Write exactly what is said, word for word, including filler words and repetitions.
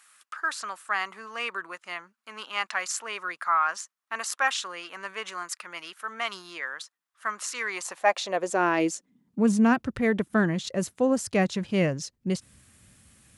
personal friend who labored with him in the anti-slavery cause, and especially in the Vigilance Committee for many years, from serious affection of his eyes, was not prepared to furnish as full a sketch of his, Mister